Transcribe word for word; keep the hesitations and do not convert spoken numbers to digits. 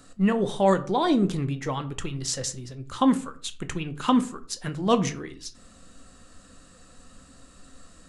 No hard line can be drawn between necessities and comforts, between comforts and luxuries.